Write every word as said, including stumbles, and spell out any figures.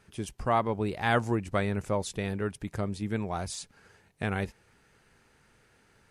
which is probably average by N F L standards, becomes even less. And I